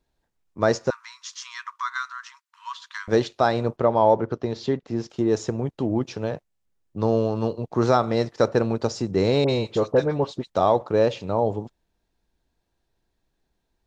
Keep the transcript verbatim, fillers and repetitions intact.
mas também de dinheiro do pagador de imposto, que ao invés de estar indo para uma obra que eu tenho certeza que iria ser muito útil, né? Num, num um cruzamento que está tendo muito acidente, ou até mesmo hospital, creche, não, vou